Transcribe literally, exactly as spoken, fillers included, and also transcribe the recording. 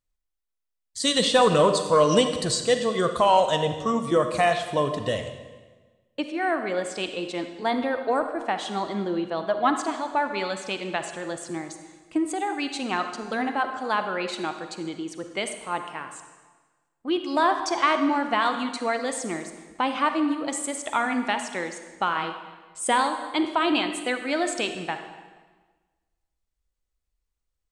See the show notes for a link to schedule your call and improve your cash flow today. If you're a real estate agent, lender, or professional in Louisville that wants to help our real estate investor listeners, consider reaching out to learn about collaboration opportunities with this podcast. We'd love to add more value to our listeners by having you assist our investors buy, sell, and finance their real estate investment.